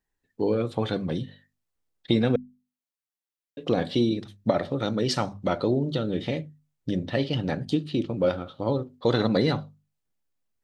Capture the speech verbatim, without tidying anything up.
của phẫu thuật thẩm mỹ. Khi nói về, tức là khi bà phẫu thuật thẩm mỹ xong, bà có muốn cho người khác nhìn thấy cái hình ảnh trước khi phẫu bà phẫu phẫu thuật thẩm mỹ không?